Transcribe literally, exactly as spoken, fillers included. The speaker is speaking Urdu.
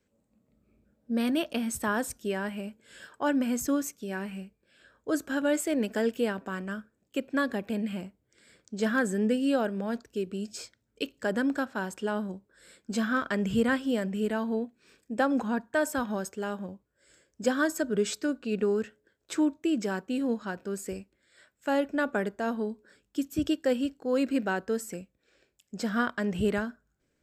میں نے احساس کیا ہے اور محسوس کیا ہے اس بھنور سے نکل کے آ پانا کتنا کٹھن ہے، جہاں زندگی اور موت کے بیچ ایک قدم کا فاصلہ ہو، جہاں اندھیرا ہی اندھیرا ہو، دم گھوٹتا سا حوصلہ ہو، جہاں سب رشتوں کی ڈور چھوٹتی جاتی ہو ہاتھوں سے، فرق نہ پڑتا ہو کسی کی کہی کوئی بھی باتوں سے، جہاں اندھیرا